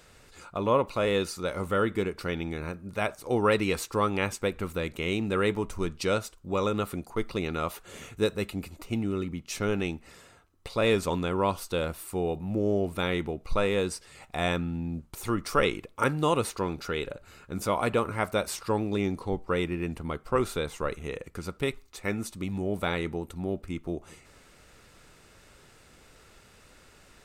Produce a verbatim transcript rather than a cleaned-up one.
A lot of players that are very good at training, and that's already a strong aspect of their game, they're able to adjust well enough and quickly enough that they can continually be churning players on their roster for more valuable players um, through trade. I'm not a strong trader, and so I don't have that strongly incorporated into my process right here, because a pick tends to be more valuable to more people